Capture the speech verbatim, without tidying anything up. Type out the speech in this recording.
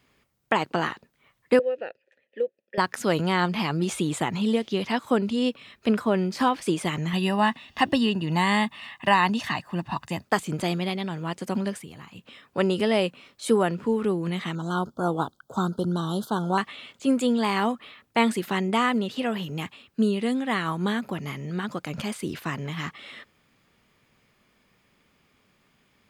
แปลกประหลาดเรียกว่าแบบรูปลักษณ์สวยงามแถมมีสีสันให้เลือกเยอะถ้าคนที่เป็นคนชอบสีสันนะคะเยอะว่าถ้าไปยืนอยู่หน้าร้านที่ขายคูลาพ็อกเนี่ยตัดสินใจไม่ได้แน่นอนว่าจะต้องเลือกสีอะไรวันนี้ก็เลยชวนผู้รู้นะคะมาเล่าประวัติความเป็นมาให้ฟังว่าจริงๆแล้วแปรงสีฟันด้ามนี้ที่เราเห็นเนี่ยมีเรื่องราวมากกว่านั้นมากกว่ากันแค่สีฟันนะคะ